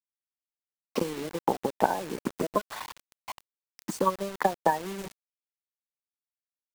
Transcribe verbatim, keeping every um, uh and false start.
que vive en Bogotá y son encantadísimos